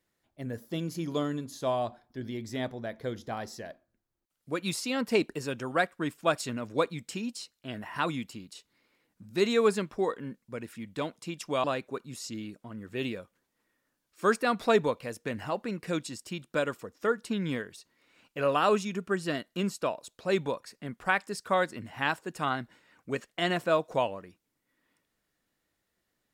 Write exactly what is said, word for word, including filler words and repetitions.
and the things he learned and saw through the example that Coach Dye set. What you see on tape is a direct reflection of what you teach and how you teach. Video is important, but if you don't teach well, like what you see on your video. First Down Playbook has been helping coaches teach better for thirteen years. It allows you to present installs, playbooks, and practice cards in half the time with N F L quality.